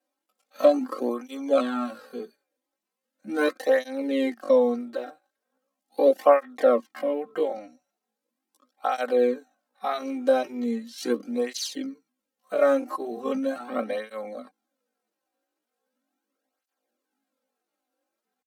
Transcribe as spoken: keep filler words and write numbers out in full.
आंखौ निमाहा हो, नाथाय आंनि एकाउन्टआ अभारड्राफ्टआव दं आरो आं दाननि जोबनायसिम रांखौ होनो हानाय नङा।